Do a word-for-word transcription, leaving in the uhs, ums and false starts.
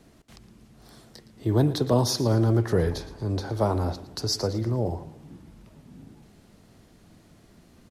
He went to Barcelona, Madrid, and Havana to study law.